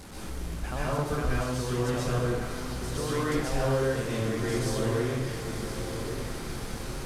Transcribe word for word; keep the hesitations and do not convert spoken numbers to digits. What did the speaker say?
Pound for pound storyteller, storyteller in a great story.